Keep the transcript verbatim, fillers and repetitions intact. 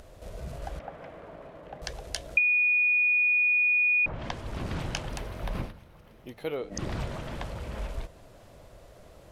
You could have...